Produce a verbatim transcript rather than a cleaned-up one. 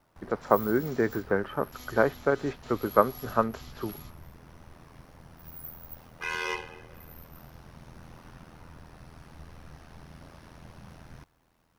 Das Vermögen der Gesellschaft gleichzeitig zur gesamten Hand zu.